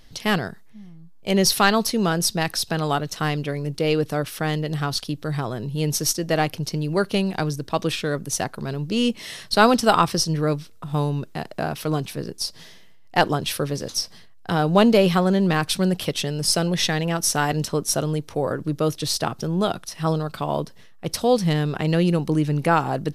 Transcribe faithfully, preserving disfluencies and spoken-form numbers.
Tanner. Mm. In his final two months, Max spent a lot of time during the day with our friend and housekeeper, Helen. He insisted that I continue working. I was the publisher of the Sacramento Bee, so I went to the office and drove home at, uh, for lunch visits, at lunch for visits. Uh, one day, Helen and Max were in the kitchen. The sun was shining outside until it suddenly poured. We both just stopped and looked. Helen recalled, I told him, I know you don't believe in God, but